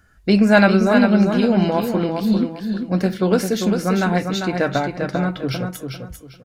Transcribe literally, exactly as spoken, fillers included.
Wegen seiner Wegen besonderen seiner Geomorphologie und der floristischen Besonderheiten steht der Berg unter Naturschutz.